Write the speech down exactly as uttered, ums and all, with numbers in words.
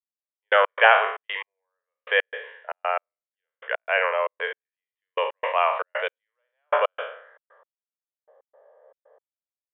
you know, that would be more fit. Uh, I don't know if it's low profile for F S U right now, but